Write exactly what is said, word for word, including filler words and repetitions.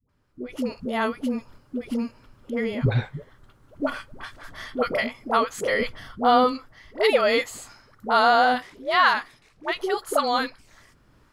We can, yeah, we can, we can hear you. Okay, that was scary. Um, anyways, uh, yeah, I killed someone.